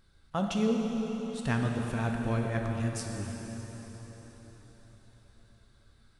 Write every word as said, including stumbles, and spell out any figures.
"Aren't you?" stammered the fat boy apprehensively.